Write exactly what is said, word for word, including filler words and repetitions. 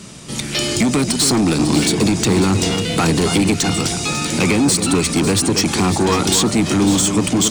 Hubert Sumlin und Eddie Taylor, beide E-Gitarre. Ergänzt durch die beste Chicagoer City Blues Rhythmus